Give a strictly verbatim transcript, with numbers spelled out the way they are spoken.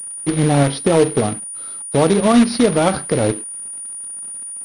en 'n herstelplan. Waar die A N C wegkruip,